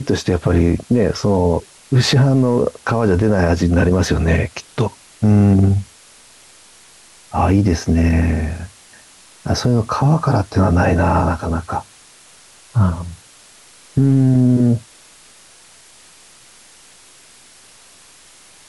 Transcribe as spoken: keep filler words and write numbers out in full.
としてやっぱりね、その牛飯の皮じゃ出ない味になりますよね、きっと。うん。あ、いいですね。あ、そういうの皮からってのはないな、なかなか。うん。うーん。